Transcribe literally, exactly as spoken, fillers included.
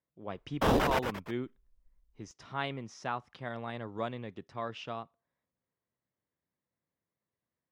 Why people call him Boot, his time in South Carolina running a guitar shop,